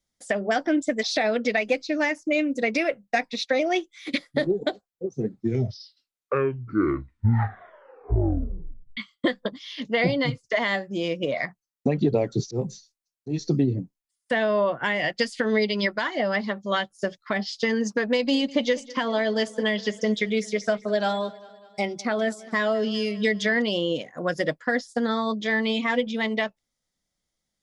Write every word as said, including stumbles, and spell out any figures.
So welcome to the show. Did I get your last name? Did I do it, Doctor Straley? Perfect, yes. I'm good. Very nice to have you here. Thank you, Doctor Stilts. Pleased to be here. So I, just from reading your bio, I have lots of questions, but maybe you could just tell our listeners, just introduce yourself a little and tell us how you, your journey, was it a personal journey? How did you end up